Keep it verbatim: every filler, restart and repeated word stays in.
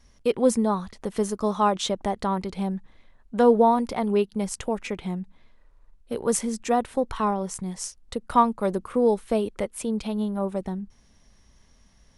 It was not the physical hardship that daunted him, though want and weakness tortured him. It was his dreadful powerlessness to conquer the cruel fate that seemed hanging over them.